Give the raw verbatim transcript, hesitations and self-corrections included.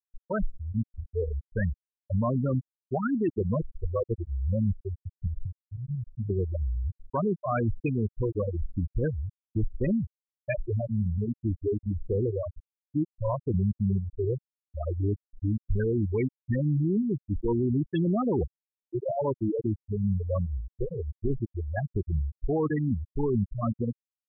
questions were exchanged. Among them, why did the much beloved minister twenty-five singer co-writers prepare with them after having made his debut solo album? He talked of intimate before. Why did Steve Perry wait ten years before releasing another one? With all of the others doing the one story, this is an African recording and touring project,